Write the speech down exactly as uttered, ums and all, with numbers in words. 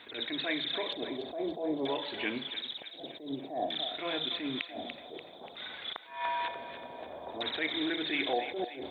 It contains approximately the same volume of oxygen as a tin can. Could I have the tin can? I take the liberty of